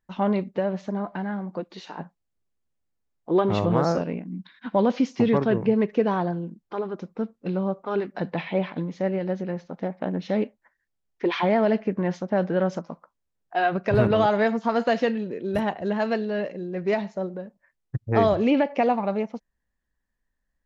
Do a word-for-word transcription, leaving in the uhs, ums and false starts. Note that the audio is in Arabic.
نصحوني بده، بس انا انا ما كنتش عارفه. والله مش اه ما بهزر يعني. والله في ستيريوتايب وبرضه جامد كده على طلبة الطب، اللي هو الطالب الدحيح المثالي الذي لا يستطيع فعل شيء في الحياة ولكن يستطيع الدراسة فقط. أنا بتكلم لغة عربية فصحى بس عشان اله- الهبل اللي اللي بيحصل ده. اه، هي ليه بتكلم عربية فصحى؟